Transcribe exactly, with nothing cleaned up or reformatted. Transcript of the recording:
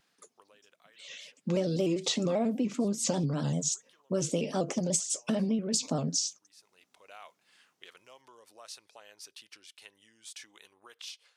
"We'll leave tomorrow before sunrise," was the alchemist's only response. We have a number of lesson plans that teachers can use to enrich